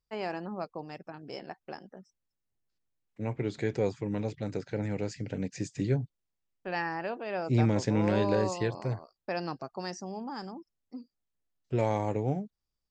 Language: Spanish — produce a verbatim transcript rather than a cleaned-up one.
Y ahora nos va a comer también las plantas. No, pero es que de todas formas las plantas carnívoras siempre han existido. Claro, pero Y más en una isla desierta. tampoco, pero no para comerse un humano. Claro.